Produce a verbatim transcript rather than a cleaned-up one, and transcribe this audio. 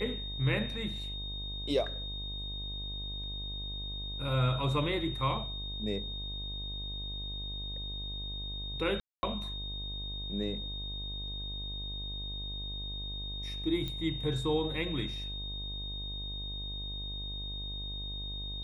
Männlich? Ja. Äh, aus Amerika? Nee. Deutschland? Nee. Spricht die Person Englisch?